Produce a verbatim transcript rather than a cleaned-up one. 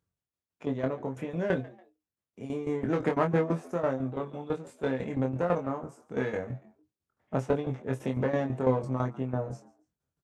que ya no confía en él. Y lo que más le gusta en todo el mundo es este, inventar, ¿no? Este, hacer in- este, inventos, máquinas.